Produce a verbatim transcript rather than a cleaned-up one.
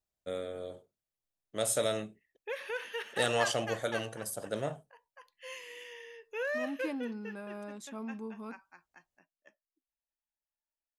أه مثلا ايه انواع شامبو حلو ممكن استخدمها؟ ممكن آه، شامبو هوت.